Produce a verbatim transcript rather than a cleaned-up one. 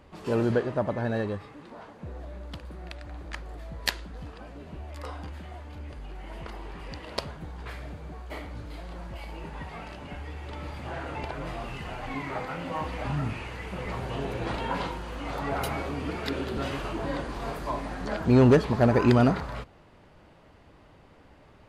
Ya lebih baik kita patahin aja guys. Bingung guys makan kayak gimana?